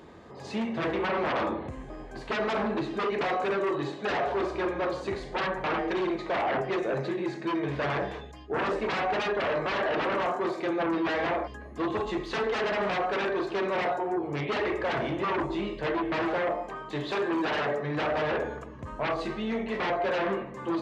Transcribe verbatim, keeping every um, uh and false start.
C thirty one model. इसके अंदर हम डिस्प्ले की बात करें तो डिस्प्ले आपको इसके अंदर six point five three inch का आईपीएस एलसीडी स्क्रीन मिलता है। ओएस की बात करें तो एंड्रॉइड इलेवन आपको इसके अंदर मिल जाएगा। दोस्तों चिपसेट की अगर हम बात करें तो इसके अंदर आपको मीडियाटेक का हीलियो जी थर्टी फाइव का चिपसेट मिल जाएगा मिल जाता है। और सीपीयू की बात करें हम तो